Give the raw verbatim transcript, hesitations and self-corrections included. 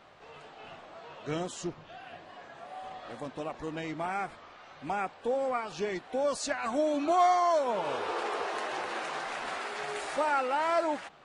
Ganso. Levantou lá pro Neymar. Matou, ajeitou, se arrumou! Falaram